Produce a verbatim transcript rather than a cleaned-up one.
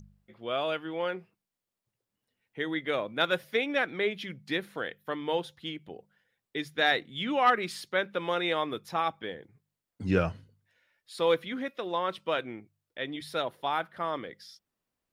Well, everyone, here we go. Now, the thing that made you different from most people is that you already spent the money on the top end. Yeah. So if you hit the launch button and you sell five comics